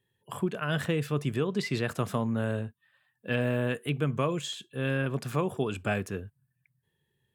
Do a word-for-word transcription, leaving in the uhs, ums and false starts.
goed aangeven wat hij wil. Dus die zegt dan van... Uh, uh, ik ben boos, uh, want de vogel is buiten.